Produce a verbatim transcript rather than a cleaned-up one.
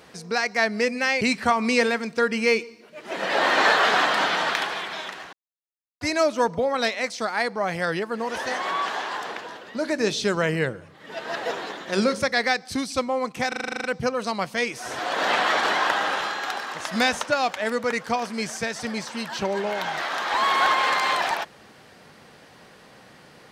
This black guy Midnight, he called me eleven thirty-eight. Latinos were born with like extra eyebrow hair. You ever notice that? Look at this shit right here. It looks like I got two Samoan caterpillars on my face. It's messed up. Everybody calls me Sesame Street Cholo.